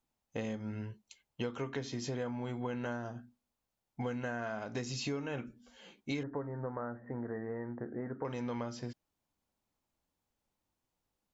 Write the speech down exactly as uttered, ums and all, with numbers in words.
Em, yo creo que sí sería muy buena, buena decisión el ir poniendo más ingredientes, ir poniendo más